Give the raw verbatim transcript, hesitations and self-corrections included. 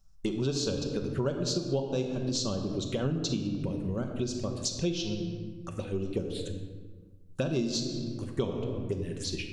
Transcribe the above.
It was asserted that the correctness of what they had decided was guaranteed by the miraculous participation of the Holy Ghost, that is, of God, in their decision.